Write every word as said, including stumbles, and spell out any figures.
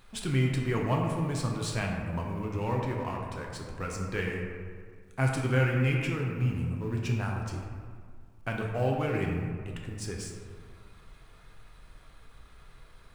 seems to me to be a wonderful misunderstanding among the majority of architects at the present day as to the very nature and meaning of originality, and of all wherein it consists.